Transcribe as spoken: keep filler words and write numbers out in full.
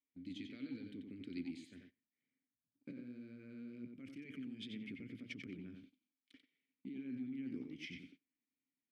digitale dal tuo punto di vista? Uh, partirei con un esempio perché faccio prima. Il duemiladodici.